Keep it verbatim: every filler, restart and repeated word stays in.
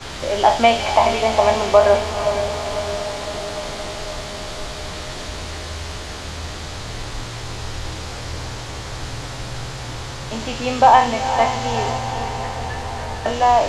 الاسماك تحديدا كمان من بره. انتي تيم بقى انك تاكلي ولا